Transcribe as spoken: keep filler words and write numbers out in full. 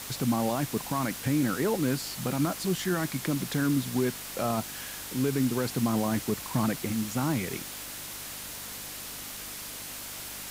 of my life with chronic pain or illness, but I'm not so sure I could come to terms with uh, living the rest of my life with chronic anxiety.